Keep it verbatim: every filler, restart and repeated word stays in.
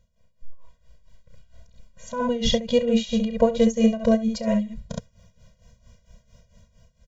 Самые шокирующие гипотезы инопланетяне.